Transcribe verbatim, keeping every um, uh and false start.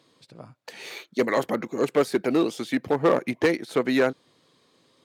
hvis det var. Jamen også bare, du kan også bare sætte dig ned og så sige, prøv at høre, i dag så vil jeg